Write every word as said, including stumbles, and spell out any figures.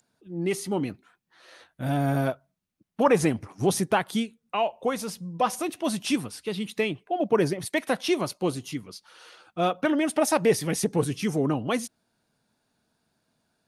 nesse momento. Uh, por exemplo, vou citar aqui coisas bastante positivas que a gente tem, como, por exemplo, expectativas positivas, uh, pelo menos para saber se vai ser positivo ou não, mas